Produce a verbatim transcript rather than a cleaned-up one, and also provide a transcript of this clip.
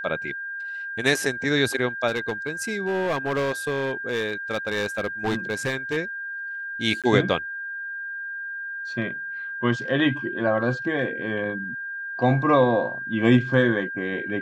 para ti. En ese sentido, yo sería un padre comprensivo, amoroso, eh, trataría de estar muy Mm, presente y sí, juguetón. sí. Pues Eric, la verdad es que eh, compro y doy fe de que, de